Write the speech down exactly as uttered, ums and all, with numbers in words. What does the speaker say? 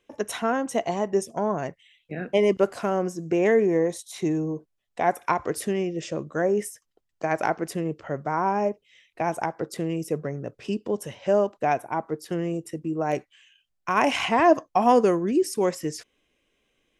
the time to add this on. Yeah. And it becomes barriers to God's opportunity to show grace, God's opportunity to provide, God's opportunity to bring the people to help, God's opportunity to be like, I have all the resources